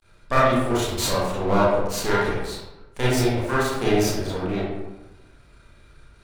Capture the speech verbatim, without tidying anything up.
Bobby forced himself to walk up the staircase. Facing the first case is ordeal.